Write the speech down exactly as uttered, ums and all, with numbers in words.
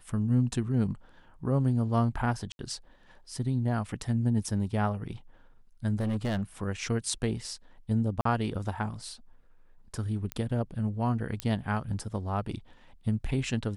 from room to room, roaming along passages, sitting now for ten minutes in the gallery, and then again for a short space in the body of the house, till he would get up and wander again out into the lobby, impatient of